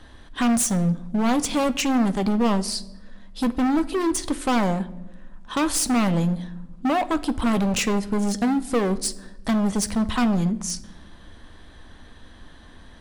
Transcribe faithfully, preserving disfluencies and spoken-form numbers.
Handsome, white-haired dreamer that he was, he had been looking into the fire, half smiling, more occupied in truth with his own thoughts than with his companions.